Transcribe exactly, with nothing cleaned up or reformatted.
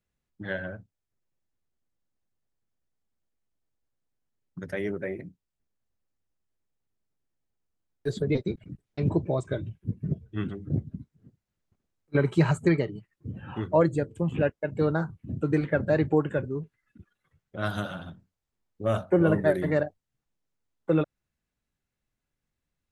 हाँ हाँ, बताइए बताइए। सॉरी थी, इनको पॉज कर ली। हम्म हम्म लड़की हंसते हुए कह रही है, हम्म, और जब तुम फ्लर्ट करते हो ना, तो दिल करता है रिपोर्ट कर दूं। हाँ हाँ हाँ हाँ, वाह तो बहुत लड़का कह बढ़िया। रहा है तो